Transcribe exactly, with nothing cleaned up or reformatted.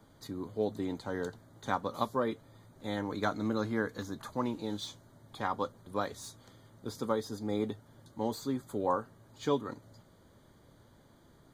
to hold the entire tablet upright. And what you got in the middle here is a twenty inch tablet device. This device is made mostly for children.